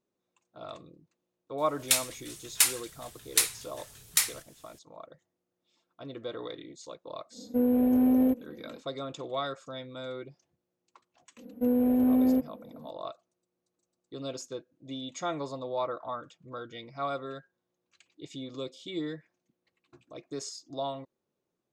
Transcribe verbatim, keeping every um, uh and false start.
Um, the water geometry is just really complicated itself. Let's see if I can find some water. I need a better way to use select blocks. There we go. If I go into wireframe mode, probably isn't helping a whole lot. You'll notice that the triangles on the water aren't merging. However, if you look here, like this long